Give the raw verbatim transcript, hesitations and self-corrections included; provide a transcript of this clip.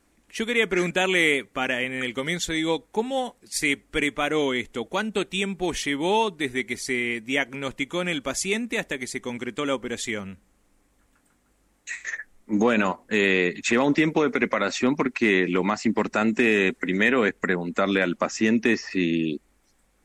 Yo quería preguntarle, para en el comienzo, digo, ¿cómo se preparó esto? ¿Cuánto tiempo llevó desde que se diagnosticó en el paciente hasta que se concretó la operación? Bueno, eh, lleva un tiempo de preparación porque lo más importante primero es preguntarle al paciente si,